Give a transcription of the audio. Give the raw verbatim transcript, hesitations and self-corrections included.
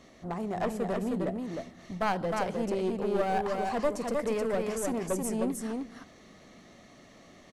أربعين ألف برميل بعد تأهيل وحدات التكرير وتحسين البنزين